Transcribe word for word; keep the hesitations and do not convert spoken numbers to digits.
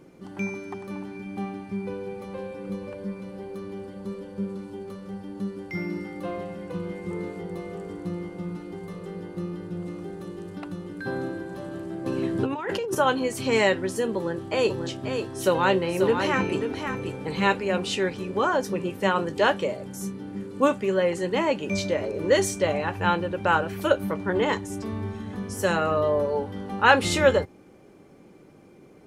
The markings on his head resemble an H, so I named so him I Happy. Named him Happy. And happy I'm sure he was when he found the duck eggs. Whoopi lays an egg each day, and this day I found it about a foot from her nest. So I'm sure that